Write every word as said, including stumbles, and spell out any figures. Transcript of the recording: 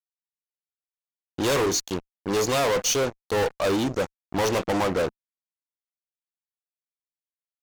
Я русский. Не знаю вообще, то Аида можно помогать.